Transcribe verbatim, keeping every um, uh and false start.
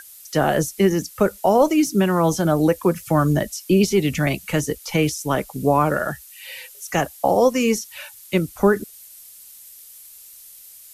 does is it's put all these minerals in a liquid form that's easy to drink because it tastes like water. It's got all these important